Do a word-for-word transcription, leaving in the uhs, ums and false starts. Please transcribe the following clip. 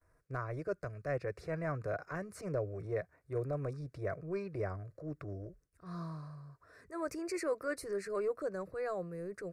哪一个等待着天亮的安静的午夜有那么一点微凉孤独？哦，那么听这首歌曲的时候，有可能会让我们有一种